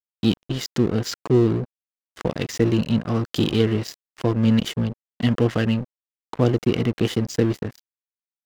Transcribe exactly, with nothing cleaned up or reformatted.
It is to a school for excelling in all key areas for management and providing quality education services.